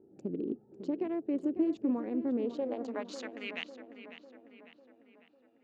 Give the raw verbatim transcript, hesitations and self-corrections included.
Check out our Facebook page for more information and to register for the event.